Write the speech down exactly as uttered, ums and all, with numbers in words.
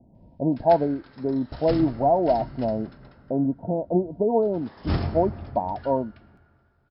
I mean, Paul, they, they played well last night, and you can't, I mean, if they were in Detroit's spot, or